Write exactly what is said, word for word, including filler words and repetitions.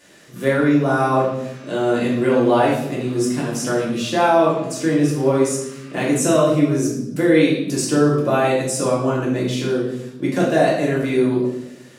very loud uh, in real life, and he was kind of starting to shout and strain his voice, and I could tell he was very disturbed by it, and so I wanted to make sure we cut that interview